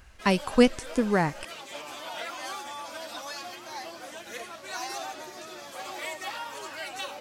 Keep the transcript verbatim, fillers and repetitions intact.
I quit the wreck.